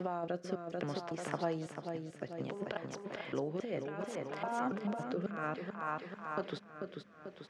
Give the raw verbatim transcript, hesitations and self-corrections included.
Vracu, mostí savají, savají, svatně, svatně, dlouho je, dlouho je, a tu, a tu, a tu, a tu,